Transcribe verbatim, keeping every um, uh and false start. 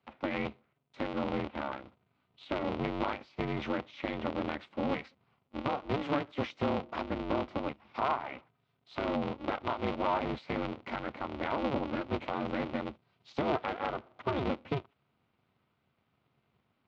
the two-year lead time. So we might see these rates change over the next four weeks, but these rates are still have been relatively high. So that might be why you see them kind of come down a little bit, because they've been still at, at a pretty good peak.